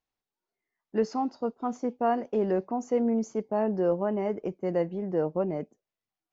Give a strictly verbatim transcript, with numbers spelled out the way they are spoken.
Le centre principal et le conseil municipal de Roned était la ville de Roned.